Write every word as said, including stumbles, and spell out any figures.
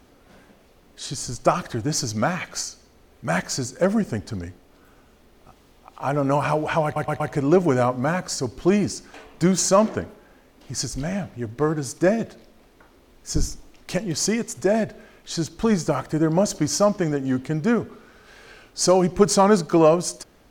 She says, "Doctor, this is Max. Max is everything to me. I don't know how, how I, I, I could live without Max, so please do something." He says, "Ma'am, your bird is dead." He says, "Can't you see it's dead?" She says, "Please, doctor, there must be something that you can do." So he puts on his gloves,